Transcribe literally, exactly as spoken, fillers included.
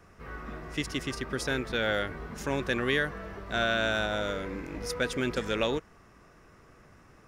fifty fifty percent uh, front and rear uh, dispatchment of the load.